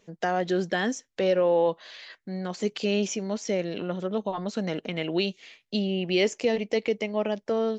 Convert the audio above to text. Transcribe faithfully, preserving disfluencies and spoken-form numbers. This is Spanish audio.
cantaba Just Dance, pero no sé qué hicimos, el, nosotros lo jugamos en el, en el Wii y vi es que ahorita que tengo rato